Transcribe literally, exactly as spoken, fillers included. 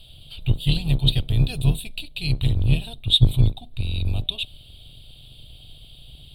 Το χίλια εννιακόσια πέντε δόθηκε και η πρεμιέρα του συμφωνικού ποίηματος